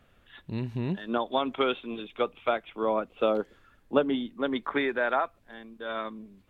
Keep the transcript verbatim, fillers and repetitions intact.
Mm-hmm. And not one person has got the facts right. So let me let me clear that up, and um,